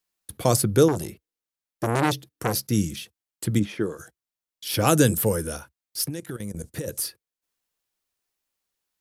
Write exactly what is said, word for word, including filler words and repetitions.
possibility, diminished prestige, to be sure. Schadenfreude, snickering in the pits.